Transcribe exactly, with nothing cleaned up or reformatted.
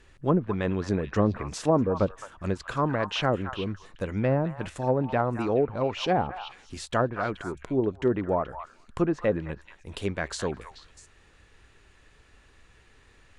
One of the men was in a drunken slumber, but on his comrade shouting to him that a man had fallen down the old hell shaft, he started out to a pool of dirty water, put his head in it, and came back sober.